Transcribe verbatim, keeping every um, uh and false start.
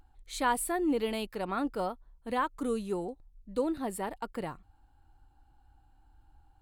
शासन निर्णय क्रमांक राकृयो दोन हजार अकरा